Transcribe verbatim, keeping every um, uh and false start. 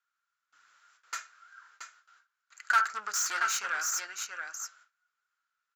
как-нибудь в следующий раз в следующий раз